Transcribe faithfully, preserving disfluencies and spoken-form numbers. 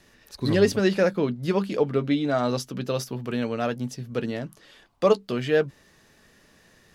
Zkusím Měli jsme teďka takovou divoký období na zastupitelstvu v Brně nebo na radnici v Brně, protože